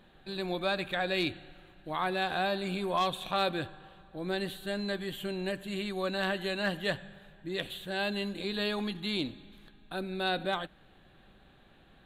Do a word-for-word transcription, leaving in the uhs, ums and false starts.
وسلم وبارك عليه وعلى آله وأصحابه ومن استنى بسنته ونهج نهجه بإحسان إلى يوم الدين. أما بعد،